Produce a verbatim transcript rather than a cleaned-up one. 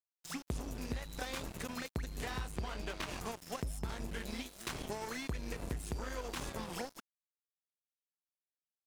Shooting that thing can make the guys wonder of what's underneath, or even if it's real. I'm hoping